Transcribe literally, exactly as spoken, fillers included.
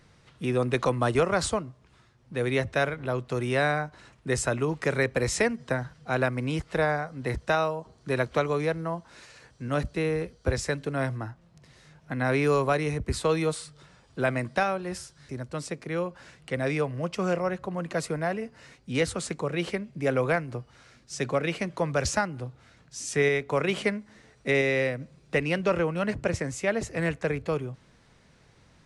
y donde con mayor razón debería estar la autoridad de salud que representa a la ministra de Estado del actual gobierno, no esté presente una vez más. Han habido varios episodios lamentables, y entonces creo que han habido muchos errores comunicacionales y esos se corrigen dialogando, se corrigen conversando, se corrigen eh, teniendo reuniones presenciales en el territorio.